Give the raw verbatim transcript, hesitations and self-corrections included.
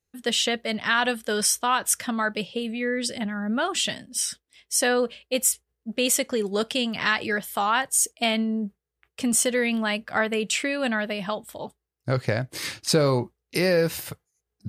the ship, and out of those thoughts come our behaviors and our emotions. So it's basically looking at your thoughts and considering, like, are they true and are they helpful? Okay. So if